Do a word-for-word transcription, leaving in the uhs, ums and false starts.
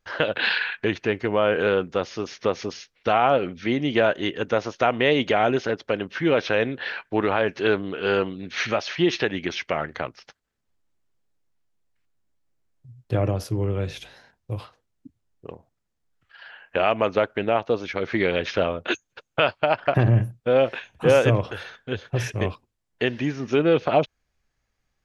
Ich denke mal, äh, dass es, dass es da weniger, äh, dass es da mehr egal ist als bei einem Führerschein, wo du halt ähm, ähm, was Vierstelliges sparen kannst. Ja, da hast du wohl recht. Doch. So. Ja, man sagt mir nach, dass ich häufiger recht habe. Ja, ja, Hast du in, auch. Hast du auch. in diesem Sinne verabschiede